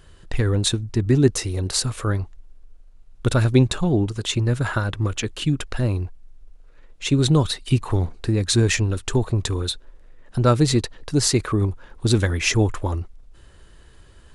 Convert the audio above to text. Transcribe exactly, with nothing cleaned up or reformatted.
appearance of debility and suffering. But I have been told that she never had much acute pain. She was not equal to the exertion of talking to us, and our visit to the sick room was a very short one.